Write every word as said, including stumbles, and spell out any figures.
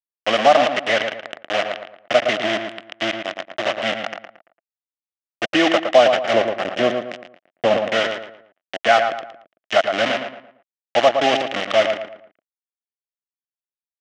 Olen varmasti herkkä, väki viittaa, kuvat niin. Ja tiukat paikat elokuvan Just, Tom Cruise, Jack, Jack Lemmon ovat suosittuneet kaikille.